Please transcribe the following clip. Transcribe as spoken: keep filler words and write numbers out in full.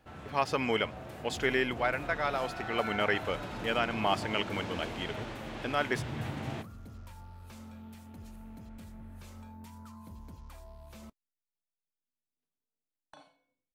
പ്രതിഭാസം മൂലം ഓസ്ട്രേലിയയിൽ വരണ്ട കാലാവസ്ഥയ്ക്കുള്ള മുന്നറിയിപ്പ് ഏതാനും മാസങ്ങൾക്ക് മുൻപ് നൽകിയിരുന്നു. എന്നാൽ ഡിസ്